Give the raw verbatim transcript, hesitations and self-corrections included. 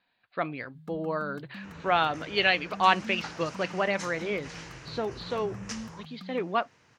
from your board, from, you know, on Facebook, like whatever it is. So, so like you said, at what